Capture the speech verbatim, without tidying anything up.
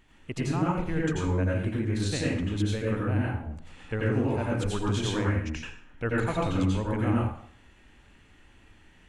It did not appear to him that he could be the same to his Baker now. Their little habits were disarranged, their customs broken up.